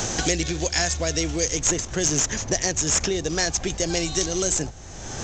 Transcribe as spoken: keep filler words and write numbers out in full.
Many people ask why they exist prisons. The answer is clear. The man speak that many didn't listen.